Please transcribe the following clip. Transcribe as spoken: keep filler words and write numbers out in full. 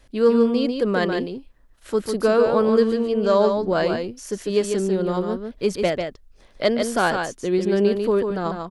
You will need the money, for to go on living in the old way, Sofia Semyonova, is bad. And besides, there is no need for it now.